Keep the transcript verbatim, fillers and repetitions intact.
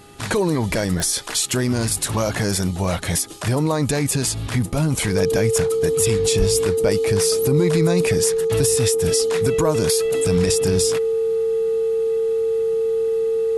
Calling all gamers, streamers, twerkers and workers, the online daters who burn through their data, the teachers, the bakers, the movie makers, the sisters, the brothers, the misters,